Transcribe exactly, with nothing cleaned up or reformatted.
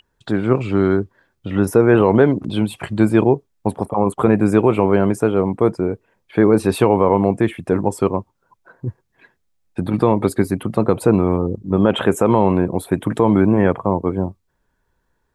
Je te jure, je, je le savais. Genre, même, je me suis pris deux zéro. On se, pre- enfin, on se prenait deux zéro. J'ai envoyé un message à mon pote. euh, je fais, ouais, c'est sûr, on va remonter. Je suis tellement serein. C'est tout le temps, parce que c'est tout le temps comme ça. Nos, nos matchs récemment, on est, on se fait tout le temps mener et après, on revient.